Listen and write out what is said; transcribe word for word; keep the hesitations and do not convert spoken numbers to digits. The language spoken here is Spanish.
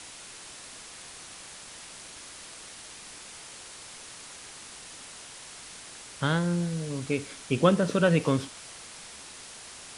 Ah, ok. ¿Y cuántas horas de cons-